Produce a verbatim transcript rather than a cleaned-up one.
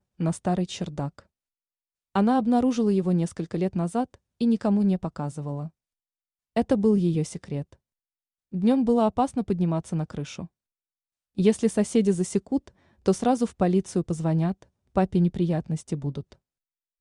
на старый чердак. Она обнаружила его несколько лет назад и никому не показывала. Это был ее секрет. Днем было опасно подниматься на крышу. Если соседи засекут, то сразу в полицию позвонят, папе неприятности будут.